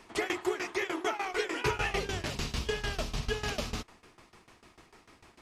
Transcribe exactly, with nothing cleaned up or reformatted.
Can't quit it, get it right, get it right.